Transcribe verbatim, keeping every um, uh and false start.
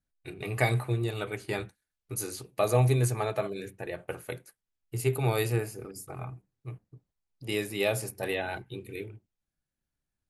en en Cancún y en la región. Entonces, pasar un fin de semana también estaría perfecto. Y sí, como dices, o sea, diez días estaría increíble.